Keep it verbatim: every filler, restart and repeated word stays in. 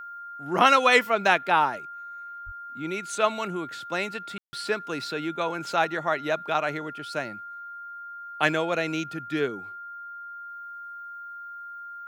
Run away from that guy. You need someone who explains it to you simply so you go inside your heart, yep, God, I hear what you're saying. I know what I need to do.